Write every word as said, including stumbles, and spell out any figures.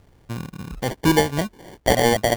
estilos, ¿no? Para, para